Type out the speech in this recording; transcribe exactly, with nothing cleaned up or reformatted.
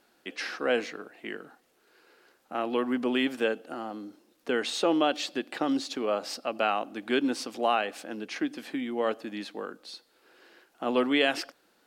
a treasure here. Uh, Lord, we believe that um, there's so much that comes to us about the goodness of life and the truth of who you are through these words. Uh, Lord, we ask